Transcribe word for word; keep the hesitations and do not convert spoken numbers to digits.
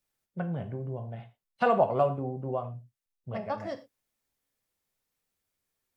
มันเหมือนดูดวงไหมถ้าเราบอกเราดูดวงเหมืมันอนกัก็นไหมคือ